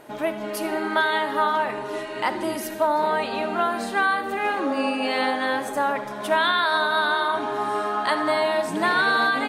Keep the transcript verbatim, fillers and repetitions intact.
Prick to my heart. At this point you rush right through me and I start to drown. And there's not